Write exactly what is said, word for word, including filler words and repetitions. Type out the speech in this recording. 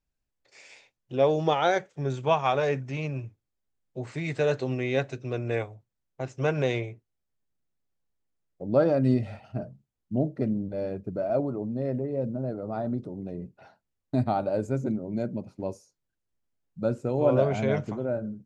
لو معاك مصباح علاء الدين وفيه ثلاث أمنيات تتمناهم، هتتمنى إيه؟ والله يعني ممكن آه، تبقى اول امنيه ليا ان انا يبقى معايا مية امنيه على اساس ان الامنيات ما تخلص. بس هو هو ده لا مش هينفع. هنعتبرها